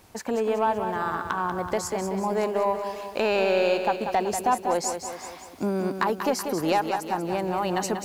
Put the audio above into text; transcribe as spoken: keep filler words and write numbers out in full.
Es que le llevaron a, a meterse en un modelo eh, capitalista, pues mmm, hay que estudiarlas también, ¿no? Y no se